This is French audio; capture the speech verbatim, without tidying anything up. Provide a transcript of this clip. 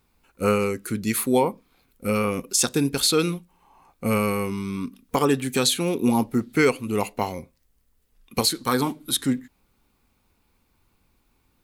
euh, que des fois, euh, certaines personnes, euh, par l'éducation, ont un peu peur de leurs parents. Parce que, par exemple, ce que